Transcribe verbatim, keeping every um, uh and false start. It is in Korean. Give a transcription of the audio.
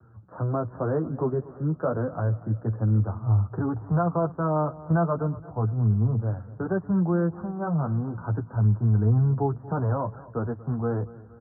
장마철에 이 곡의 진가를 알 수 있게 됩니다. 아, 그리고 지나가자, 지나가던 버딩이 네. 여자친구의 청량함이 가득 담긴 레인보우 치터네요. 여자친구의